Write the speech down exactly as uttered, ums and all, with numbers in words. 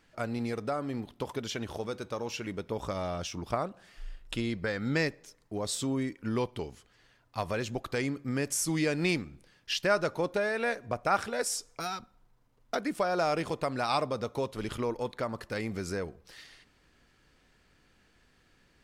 אני נרדם תוך כדי שאני חובט את הראש שלי בתוך השולחן, כי באמת הוא עשוי לא טוב. אבל יש בו קטעים מצוינים. שתי הדקות האלה, בתכלס, עדיף היה להאריך אותם לארבע דקות ולכלול עוד כמה קטעים וזהו.